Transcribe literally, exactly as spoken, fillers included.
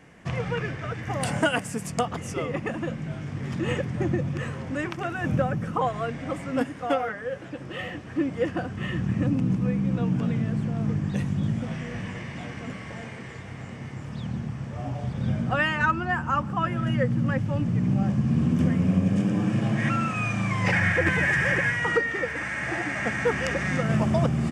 They put a duck call. That's awesome. Yeah. They put a duck call on Justin's car. Yeah. And it's making a funny ass sound. Okay, I'm gonna, I'll call you later because my phone's getting wet. Okay. Bye.